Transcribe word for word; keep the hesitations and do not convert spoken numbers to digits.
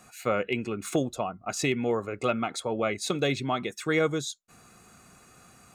for England full time. I see him more of a Glenn Maxwell way. Some days you might get three overs.